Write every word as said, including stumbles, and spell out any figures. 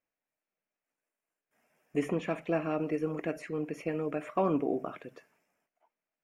Wissenschaftler haben diese Mutation bisher nur bei Frauen beobachtet.